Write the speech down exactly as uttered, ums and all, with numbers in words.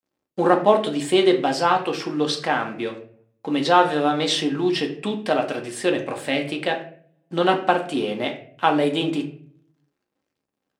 Un rapporto di fede basato sullo scambio, come già aveva messo in luce tutta la tradizione profetica, non appartiene alla identità